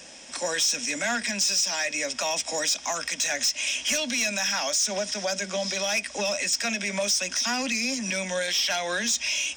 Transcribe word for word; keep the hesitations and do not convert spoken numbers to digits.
course of the American Society of Golf Course Architects. He'll be in the house. So what the weather going to be like? Well, it's going to be mostly cloudy, numerous showers